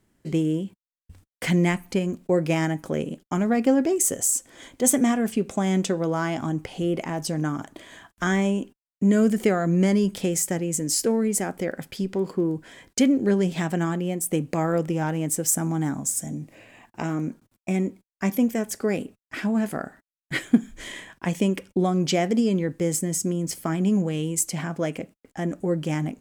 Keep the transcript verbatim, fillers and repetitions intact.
be connecting organically on a regular basis. Doesn't matter if you plan to rely on paid ads or not. I know that there are many case studies and stories out there of people who didn't really have an audience. They borrowed the audience of someone else. And, um, and I think that's great. However, I think longevity in your business means finding ways to have like a, an organic